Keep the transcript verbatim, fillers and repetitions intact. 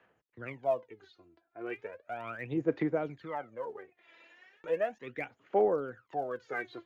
Ragnvald Igsund. I like that. Uh, and he's a two thousand two out of Norway. And then they've got four forward sides, so